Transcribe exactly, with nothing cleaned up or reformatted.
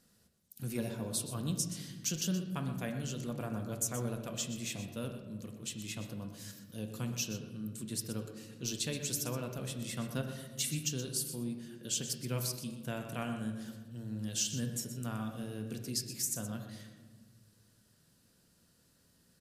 Wiele hałasu o nic, przy czym pamiętajmy, że dla Branaga całe lata osiemdziesiąte, w roku osiemdziesiątym on kończy dwudziesty rok życia i przez całe lata osiemdziesiąte ćwiczy swój szekspirowski, teatralny sznyt na brytyjskich scenach.